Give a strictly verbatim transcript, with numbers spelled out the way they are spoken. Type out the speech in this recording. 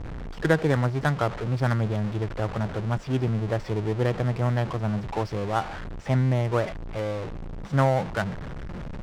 聞くだけで文字単価アップ、に社のメディアのディレクターを行っております。ユーデミで出しているウェブライター向けオンライン講座の受講生はせんめい超え、えー、昨日が